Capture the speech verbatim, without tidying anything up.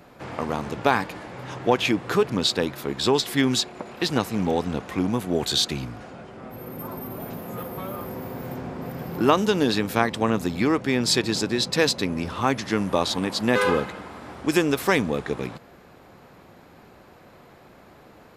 Around the back, what you could mistake for exhaust fumes is nothing more than a plume of water steam. London is in fact one of the European cities that is testing the hydrogen bus on its network within the framework of a